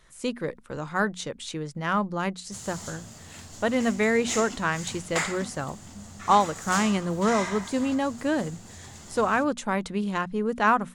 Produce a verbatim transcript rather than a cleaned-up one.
secret for the hardships she was now obliged to suffer. But in a very short time she said to herself, "All the crying in the world will do me no good, so I will try to be happy without a